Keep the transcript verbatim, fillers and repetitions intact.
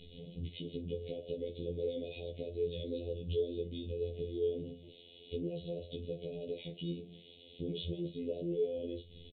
في الزكاة بيت الأمور ما الحركات اللي يعملها الرجال لبينا ذاك اليوم. الناس خلاص تتذكر هذا الحكي ومش منسي لأنه يونس